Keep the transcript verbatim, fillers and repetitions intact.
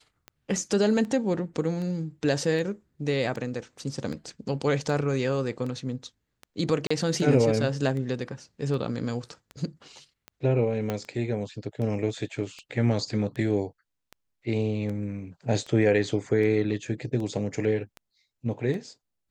Es totalmente por, por un placer de aprender, sinceramente, o por estar rodeado de conocimientos. Y porque son Claro, adem- silenciosas las bibliotecas, eso también me gusta. claro, además que digamos, siento que uno de los hechos que más te motivó em, a estudiar eso fue el hecho de que te gusta mucho leer, ¿no crees?